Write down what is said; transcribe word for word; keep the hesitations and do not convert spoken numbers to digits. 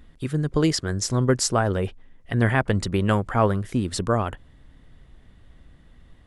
Even the policemen slumbered slyly, and there happened to be no prowling thieves abroad.